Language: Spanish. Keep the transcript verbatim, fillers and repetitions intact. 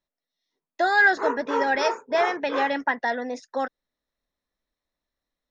Todos los competidores deben pelear en pantalones cortos.